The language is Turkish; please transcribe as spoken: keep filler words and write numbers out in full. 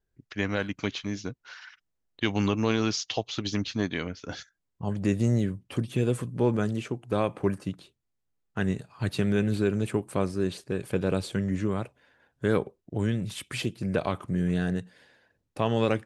Premier Lig maçını izle. Diyor bunların oynadığı topsa bizimki ne diyor mesela. Abi dediğin gibi Türkiye'de futbol bence çok daha politik. Hani hakemlerin üzerinde çok fazla işte federasyon gücü var ve oyun hiçbir şekilde akmıyor yani. Tam olarak